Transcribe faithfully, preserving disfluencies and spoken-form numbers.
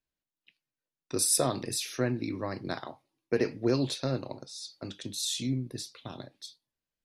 The sun is friendly right now, but it will turn on us and consume this planet.